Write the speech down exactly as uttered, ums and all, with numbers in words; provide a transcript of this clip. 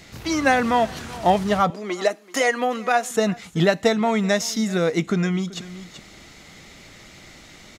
finalement en venir à bout, mais il a tellement de base, Sen, il a tellement une assise économique